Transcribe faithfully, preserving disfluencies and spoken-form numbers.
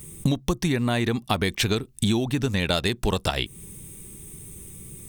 മുപ്പത്തി എണ്ണായിരം അപേക്ഷകർ യോഗ്യത നേടാതെ പുറത്തായി.